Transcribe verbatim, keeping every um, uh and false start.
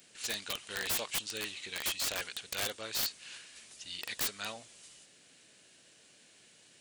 You've then got various options there. You could actually save it to a database, the X M L,